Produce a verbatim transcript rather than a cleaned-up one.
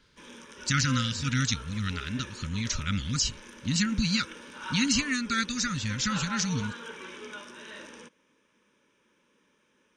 加上呢喝点酒又是男的，很容易扯来毛气。年轻人不一样，年轻人大家都上学，上学的时候我们